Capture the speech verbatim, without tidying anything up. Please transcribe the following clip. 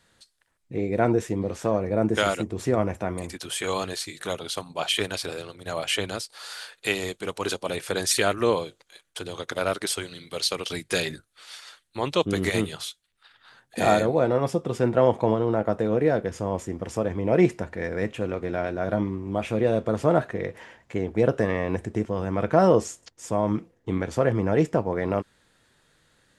Y grandes inversores, grandes Claro, instituciones también. instituciones y claro que son ballenas, se las denomina ballenas, eh, pero por eso para diferenciarlo, eh, yo tengo que aclarar que soy un inversor retail, montos Ujú. pequeños. Claro, Em, bueno, nosotros entramos como en una categoría que somos inversores minoristas, que de hecho es lo que la, la gran mayoría de personas que, que invierten en este tipo de mercados son inversores minoristas porque no